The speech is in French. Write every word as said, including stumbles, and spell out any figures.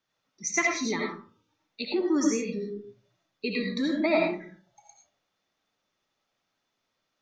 de Saphila est composé de et de deux bènes.